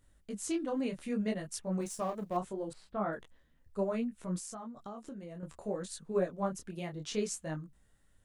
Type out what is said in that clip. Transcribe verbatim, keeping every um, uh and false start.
It seemed only a few minutes when we saw the buffalo start, going from some of the men, of course, who at once began to chase them.